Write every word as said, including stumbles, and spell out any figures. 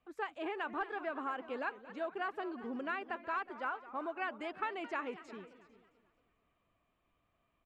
एहन अभद्र व्यवहार केलक जे ओकरा संग घुमनाइ तक काट जाओ हम ओकरा देखा नहीं चाहैत छी।